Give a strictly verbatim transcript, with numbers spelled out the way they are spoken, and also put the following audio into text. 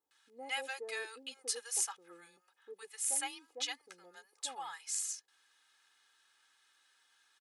Never go into the supper room with the same gentleman twice.